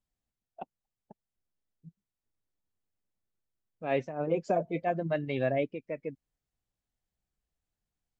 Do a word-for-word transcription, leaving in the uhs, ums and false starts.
भाई साहब एक साथ पीटा तो मन नहीं भरा, एक एक करके।